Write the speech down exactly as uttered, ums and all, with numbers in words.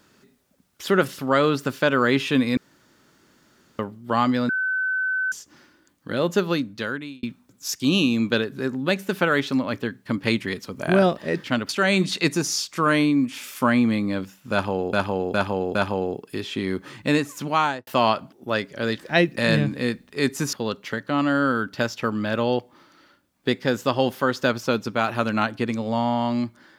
sort of throws the Federation in a Romulan relatively dirty scheme, but it, it makes the Federation look like they're compatriots with that. Well, it, trying to strange. It's a strange framing of the whole, the whole, the whole, the whole issue, and it's why I thought like, are they? I, and yeah. it it's just pull a trick on her or test her mettle, because the whole first episode's about how they're not getting along,